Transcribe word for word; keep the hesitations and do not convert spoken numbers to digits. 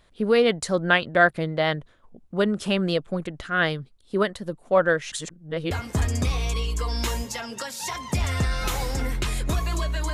He waited till night darkened, and when came the appointed time, he went to the quarter.